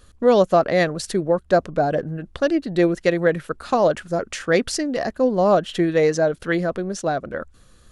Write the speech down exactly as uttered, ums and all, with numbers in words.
Marilla thought Anne was too worked up about it and had plenty to do with getting ready for college without traipsing to Echo Lodge two days out of three helping Miss Lavendar.